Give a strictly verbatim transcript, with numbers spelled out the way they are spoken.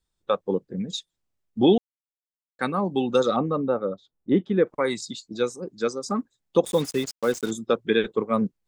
болот дегенчи. Бул канал бул даже андан дагы эки эле пайыз ишти жасасаң токсон сегиз пайыз результат бере турган